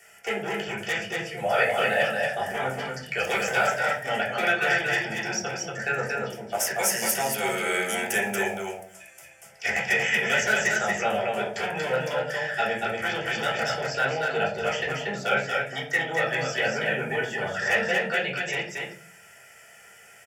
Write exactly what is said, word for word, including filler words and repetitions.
天気もあれこれね。On a connaît la vidéo de ça, c'est très intéressant. Alors c'est quoi cette histoire de Nintendo? Ben ça c'est simple, alors tout le monde attend avec de plus en plus d'impatience l'annonce de la prochaine console. Nintendo a réussi à se lever sur un très belle connectivité.